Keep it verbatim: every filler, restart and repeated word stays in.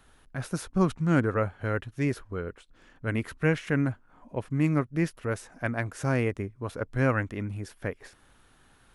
As the supposed murderer heard these words, an expression of mingled distress and anxiety was apparent in his face.